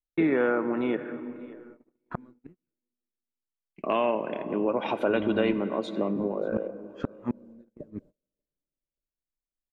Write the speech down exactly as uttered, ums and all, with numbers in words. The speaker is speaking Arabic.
يا منير. اه يعني بروح حفلاته دايما اصلا و...